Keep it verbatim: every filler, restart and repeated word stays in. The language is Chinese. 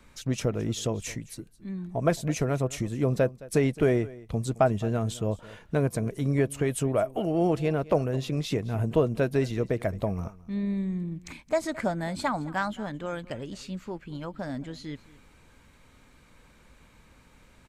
Richard 的一首曲子，嗯，哦 ，Max Richard 那首曲子用在这一对同志伴侣身上的时候，那个整个音乐吹出来，哦天哪，动人心弦啊！很多人在这一集就被感动了。嗯，但是可能像我们刚刚说，很多人给了一星负评，有可能就是